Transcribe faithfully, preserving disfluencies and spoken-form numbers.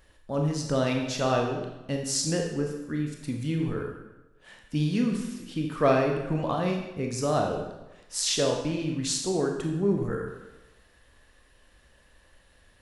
on his dying child, and smit with grief to view her. The youth, he cried, whom I exiled, shall be restored to woo her.